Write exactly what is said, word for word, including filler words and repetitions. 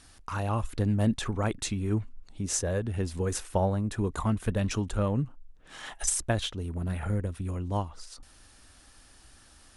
"I often meant to write to you," he said, his voice falling to a confidential tone, "especially when I heard of your loss."